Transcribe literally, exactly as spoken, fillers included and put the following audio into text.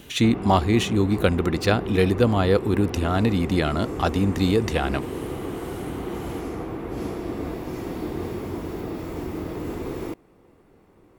മഹർഷി മഹേഷ് യോഗി കണ്ടുപിടിച്ച ലളിതമായ ഒരു ധ്യാനരീതിയാണ് അതീന്ദ്രിയ ധ്യാനം.